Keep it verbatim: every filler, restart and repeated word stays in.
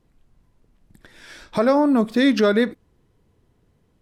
حالا اون نکته جالب